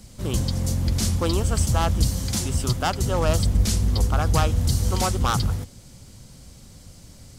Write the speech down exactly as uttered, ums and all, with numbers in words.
Conheça a cidade de Ciudad del Oeste, no Paraguai, no modo mapa.